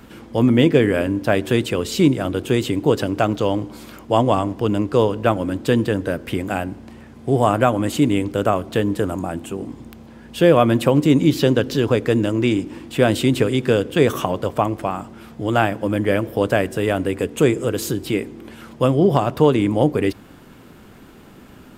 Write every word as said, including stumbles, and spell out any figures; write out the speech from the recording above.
我们每个人在追求信仰的追寻过程当中，往往不能够让我们真正的平安，无法让我们心灵得到真正的满足。所以我们穷尽一生的智慧跟能力，希望寻求一个最好的方法，无奈我们人活在这样的一个罪恶的世界，我们无法脱离魔鬼的